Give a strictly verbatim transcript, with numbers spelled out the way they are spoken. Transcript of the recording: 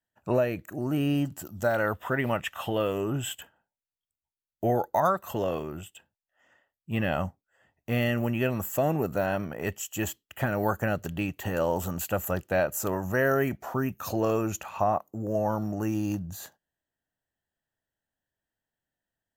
like leads that are pretty much closed or are closed, you know, and when you get on the phone with them, it's just kind of working out the details and stuff like that. So very pre-closed, hot, warm leads.